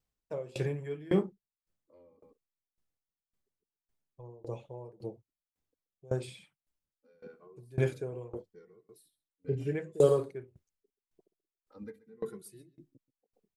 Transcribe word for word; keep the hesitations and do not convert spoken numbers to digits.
ستة وعشرين يوليو. اه. اه ده حوار ده. ماشي. آه، عاوز اديني آه، اختيارات. اختيارات. اديني ماشي، اختيارات بص. كده. عندك اتنين وخمسين،